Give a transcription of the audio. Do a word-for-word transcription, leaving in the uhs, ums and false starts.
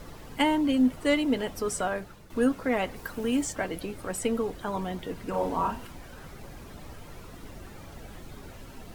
And in thirty minutes or so, we'll create a clear strategy for a single element of your life.